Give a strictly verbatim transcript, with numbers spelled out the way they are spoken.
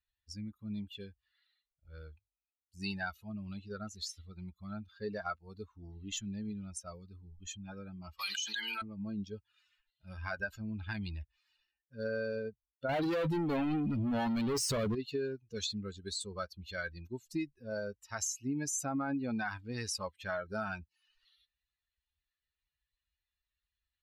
توضیح میکنیم که ذی‌نفعان اونایی که دارن ازش استفاده میکنن خیلی ابعاد حقوقیشون نمیدونن، سواد حقوقیشون ندارن، مفاهیمشون نمیدونن و ما اینجا هدفمون همینه. برگردیم به اون معامله ساده‌ای که داشتیم راجع به صحبت میکردیم. گفتید تسلیم ثمن یا نحوه حساب کردن